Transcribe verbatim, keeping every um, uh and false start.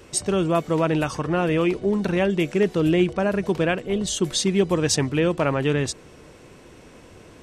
El ministro va a aprobar en la jornada de hoy un Real Decreto Ley para recuperar el subsidio por desempleo para mayores